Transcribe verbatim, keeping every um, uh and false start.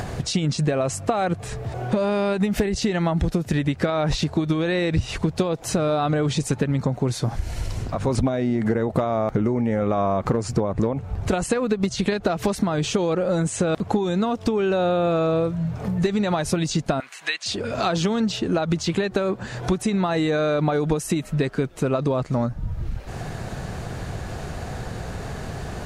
cinci de la start. Din fericire m-am putut ridica și cu dureri, cu tot am reușit să termin concursul. A fost mai greu ca luni la cross duatlon? Traseul de bicicletă a fost mai ușor, însă cu înotul devine mai solicitant. Deci ajungi la bicicletă puțin mai, mai obosit decât la duatlon.